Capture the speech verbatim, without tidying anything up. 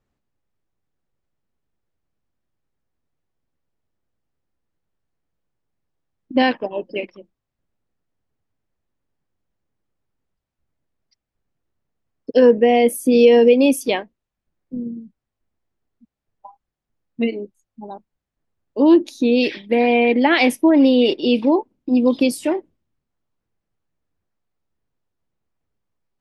D'accord, ok, ok. Euh, ben, c'est euh, vénitien. Hmm. Venise, voilà. Ok, ben là, est-ce qu'on est égaux niveau question?